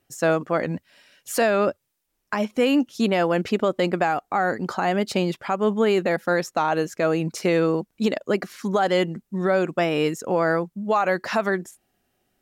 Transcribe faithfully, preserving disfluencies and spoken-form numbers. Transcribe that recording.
so important. So I think, you know, when people think about art and climate change, probably their first thought is going to, you know, like flooded roadways or water covered